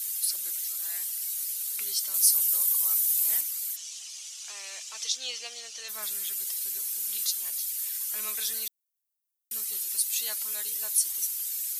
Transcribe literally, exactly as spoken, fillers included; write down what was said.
osoby, które gdzieś tam są dookoła mnie. A też nie jest dla mnie na tyle ważne, żeby to wtedy upubliczniać. Ale mam wrażenie, że no wiecie, to sprzyja polaryzacji. To jest